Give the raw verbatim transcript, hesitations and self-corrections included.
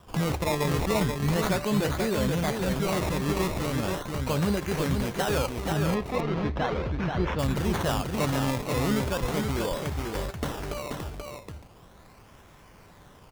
Nuestra evolución nos ha convertido en una agencia de servicios plenos, con un equipo limitado, muy cualificado, y tu sonrisa como nuestro único objetivo.